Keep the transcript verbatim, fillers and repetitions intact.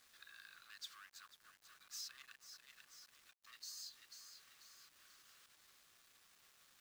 let's for example say let's say let's say this is